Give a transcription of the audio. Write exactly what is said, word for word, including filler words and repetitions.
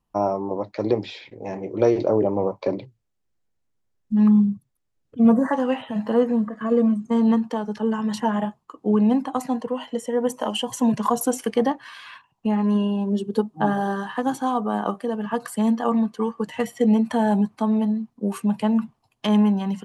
آه ما بتكلمش، يعني قليل قوي لما بتكلم. مم. طب ما دي حاجة وحشة، انت لازم تتعلم ازاي ان انت تطلع مشاعرك، وان انت اصلا تروح لسيرابيست او شخص متخصص في كده. يعني مش بتبقى حاجة صعبة او كده، بالعكس، يعني انت اول ما تروح وتحس ان انت مطمن وفي مكان آمن، يعني في